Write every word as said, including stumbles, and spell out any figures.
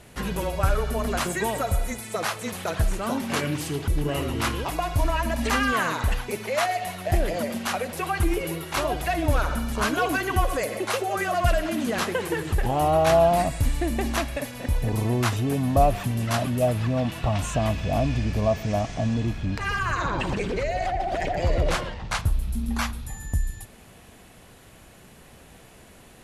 Sisa, sisa, sisa, sisa. M C Kuralo. Abakono anatanya. Eh, avec Chokodi. Oh, kayuma. Ana venyo mofe. Ko yo bala nini ya teki. Ah. Roger Mafina, l'avion pensant en direction de l'Amérique. Ah.